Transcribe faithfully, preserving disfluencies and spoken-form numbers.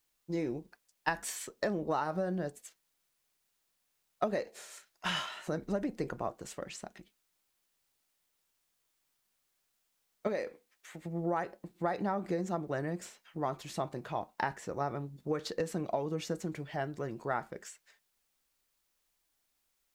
new X eleven. It's okay. Let, let me think about this for a second. Okay, right right now games on Linux run through something called X eleven, which is an older system to handling graphics.